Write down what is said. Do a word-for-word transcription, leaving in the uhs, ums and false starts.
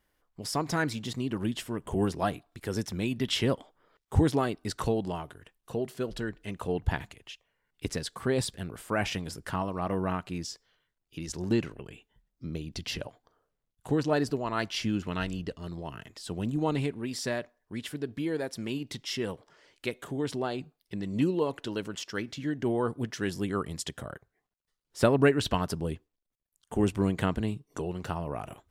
Well, sometimes you just need to reach for a Coors Light because it's made to chill. Coors Light is cold lagered, cold filtered, and cold packaged. It's as crisp and refreshing as the Colorado Rockies. It is literally made to chill. Coors Light is the one I choose when I need to unwind. So when you want to hit reset, reach for the beer that's made to chill. Get Coors Light in the new look delivered straight to your door with Drizzly or Instacart. Celebrate responsibly. Coors Brewing Company, Golden, Colorado.